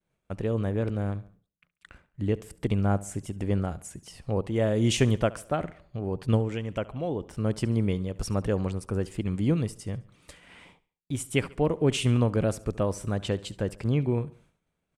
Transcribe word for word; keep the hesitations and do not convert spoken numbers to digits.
смотрел, наверное, лет в тринадцать-двенадцать. Вот, я еще не так стар, вот, но уже не так молод, но тем не менее, посмотрел, можно сказать, фильм в юности. И с тех пор очень много раз пытался начать читать книгу,